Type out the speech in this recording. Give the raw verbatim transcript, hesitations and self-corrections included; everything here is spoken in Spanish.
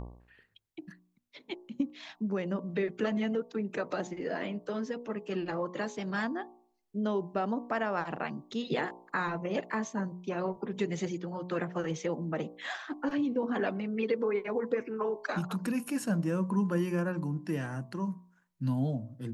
Bueno, ve planeando tu incapacidad entonces, porque la otra semana nos vamos para Barranquilla a ver a Santiago Cruz. Yo necesito un autógrafo de ese hombre. Ay, no, ojalá me mire, me voy a volver loca. ¿Y tú crees que Santiago Cruz va a llegar a algún teatro? No, él